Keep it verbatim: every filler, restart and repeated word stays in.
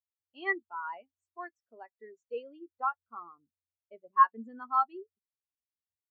and by sports collectors daily dot com. If it happens in the hobby,